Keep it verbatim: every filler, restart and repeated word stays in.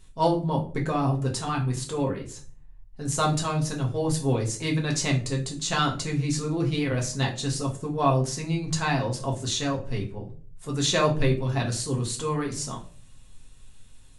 Old Mok beguiled the time with stories, and sometimes in a hoarse voice even attempted to chant to his little hearer snatches of the wild singing tales of the Shell People, for the Shell People had a sort of story song.